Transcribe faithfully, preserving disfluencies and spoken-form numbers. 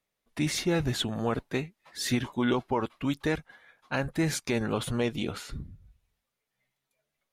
La noticia de su muerte circuló por Twitter antes que en los medios.